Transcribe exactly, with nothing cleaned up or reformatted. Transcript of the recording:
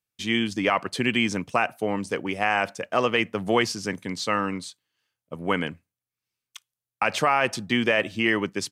use the opportunities and platforms that we have to elevate the voices and concerns of women. I try to do that here with this